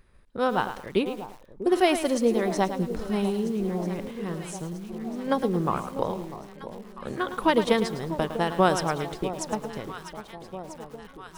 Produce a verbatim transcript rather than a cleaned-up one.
About thirty, with a face that is neither exactly plain nor handsome, nothing remarkable. Not quite a gentleman, but that was hardly to be expected.